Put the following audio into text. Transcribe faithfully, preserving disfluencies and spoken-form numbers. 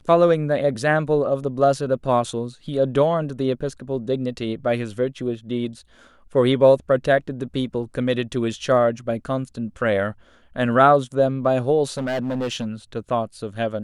Following the example of the blessed apostles, he adorned the episcopal dignity by his virtuous deeds, for he both protected the people committed to his charge by constant prayer, and roused them by wholesome admonitions to thoughts of heaven.